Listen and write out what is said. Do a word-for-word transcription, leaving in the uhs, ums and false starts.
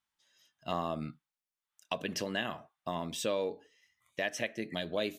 um, up until now. Um, so that's hectic. My wife